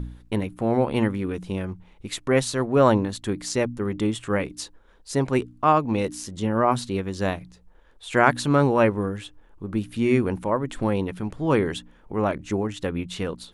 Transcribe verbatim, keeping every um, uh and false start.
in a formal interview with him, express their willingness to accept the reduced rates simply augments the generosity of his act. Strikes among laborers would be few and far between if employers were like George W. Childs.